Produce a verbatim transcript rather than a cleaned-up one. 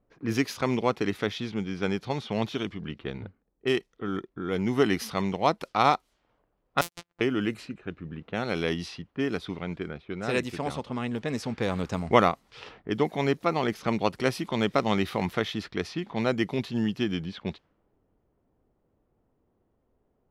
Les extrêmes droites et les fascismes des années trente sont anti-républicaines. Et le- la nouvelle extrême droite a intégré le lexique républicain, la laïcité, la souveraineté C'est nationale, la différence et cetera. entre Marine Le Pen et son père, notamment. Voilà. Et donc, on n'est pas dans l'extrême droite classique, on n'est pas dans les formes fascistes classiques, on a des continuités et des discontinuités.